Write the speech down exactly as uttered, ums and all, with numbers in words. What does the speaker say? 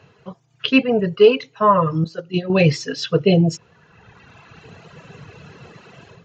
keeping the date palms of the oasis within